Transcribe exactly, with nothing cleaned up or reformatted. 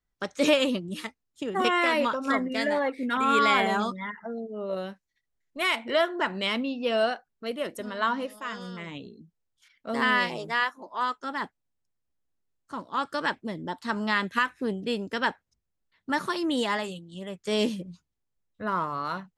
ประเจ้อย่างเงี้ยอยู่ ใช่ ด้วยกันเหมาะประสมาณมนี้กันเลอ่ะ ยคุณอ้อดีแล้อะไรอว ย่างเงี้ย เออ เนี่ยเรื่องแบบเนี้ยมีเยอะ ไว้เดี๋ยวจะอืมาเล่าให้ฟังใหม่ ม เอได้ อ ได้ของอ้อก็แบบ ของอ้อก็แบบเหมือนแบบทำงานภาคพื้นดินก็แบบ ไม่ค่อยมีอะไรอย่างนี้เลยเจ้ หรอ